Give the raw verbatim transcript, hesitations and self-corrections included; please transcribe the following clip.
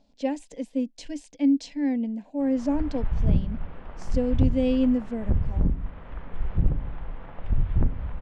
Just as they twist and turn in the horizontal plane, so do they in the vertical.